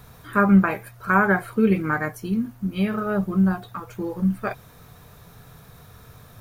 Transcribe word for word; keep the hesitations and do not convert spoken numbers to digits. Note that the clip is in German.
haben bei Prager Frühling Magazin mehrere hundert Autoren veröffentlicht.